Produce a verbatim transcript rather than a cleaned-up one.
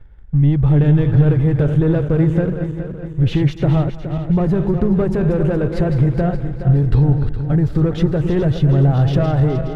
मी भाड्याने घर घेत असलेला परिसर, विशेषतः माझ्या कुटुंबाच्या गरजा लक्षात घेता निर्धोक आणि सुरक्षित असेल अशी मला आशा आहे.